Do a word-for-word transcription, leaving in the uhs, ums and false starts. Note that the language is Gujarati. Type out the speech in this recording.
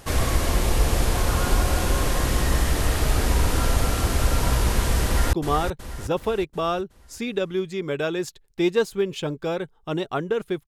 કુમાર, ઝફર ઇકબાલ, સી ડબલ્યુ જી મેડાલિસ્ટ તેજસ્વિન શંકર અને અંડર